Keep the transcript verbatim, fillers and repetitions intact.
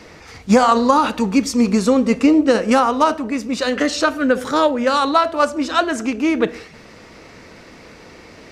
Ja Allah, du gibst mir gesunde Kinder. Ja Allah, du gibst mich eine rechtschaffene Frau. Ja Allah, du hast mich alles gegeben.